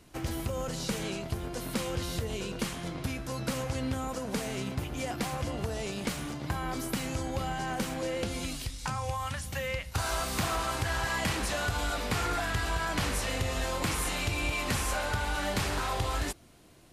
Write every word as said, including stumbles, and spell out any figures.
The floor to shake, the floor to shake. People going all the way, yeah, all the way. I'm still wide awake. I wanna stay up all night and jump around until we see the sun. I wanna